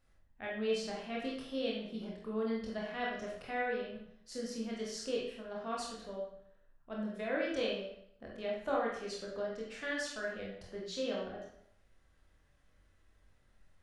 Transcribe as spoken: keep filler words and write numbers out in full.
and raised a heavy cane he had grown into the habit of carrying since he had escaped from the hospital, on the very day that the authorities were going to transfer him to the jail at